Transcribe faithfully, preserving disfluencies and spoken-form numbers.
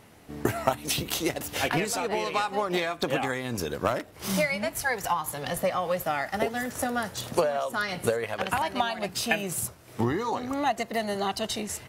Right? You can't. I can't you see a bowl of popcorn, you have to put yeah. your hands in it, right? Gary, that story was awesome, as they always are, and I learned so much. So well, much science. There you have it. I like mine morning. with cheese. And really? Mm-hmm, I dip it in the nacho cheese.